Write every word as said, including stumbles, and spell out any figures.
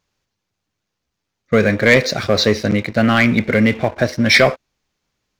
Roedd e'n grêt achos aethon ni gyda nain i brynu popeth yn y siop.